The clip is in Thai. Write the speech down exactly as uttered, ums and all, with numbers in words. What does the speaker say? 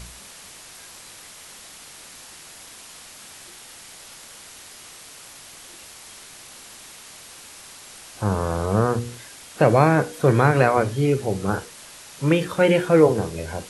อ๋อแต่ว่าส่วนมากแล้วอ่ะพี่ผมอ่ะไม่ค่อยได้เข้าโรงหนังเลยครับ